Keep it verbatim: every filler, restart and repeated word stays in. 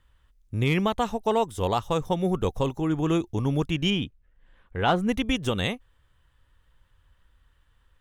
নিৰ্মাতাসকলক জলাশয়সমূহ দখল কৰিবলৈ অনুমতি দি ৰাজনীতিবিদজনে